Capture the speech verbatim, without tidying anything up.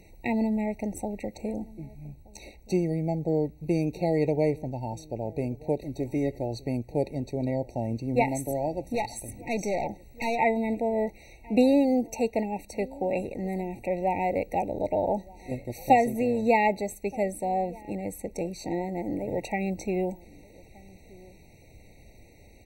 I'm an American soldier too. Mm-hmm. Do you remember being carried away from the hospital, being put into vehicles, being put into an airplane? Do you yes. remember all of these yes, things? Yes, I do. I, I remember being taken off to Kuwait, and then after that it got a little fuzzy, fuzzy yeah, just because of, you know, sedation, and they were trying to